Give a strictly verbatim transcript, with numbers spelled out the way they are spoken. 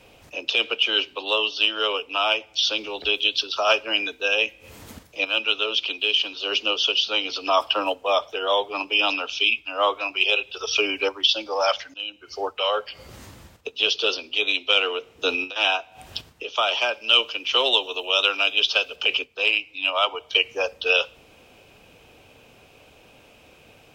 and temperatures below zero at night, single digits is high during the day. And under those conditions, there's no such thing as a nocturnal buck. They're all going to be on their feet, and they're all going to be headed to the food every single afternoon before dark. It just doesn't get any better with, than that. If I had no control over the weather and I just had to pick a date, you know, I would pick that uh,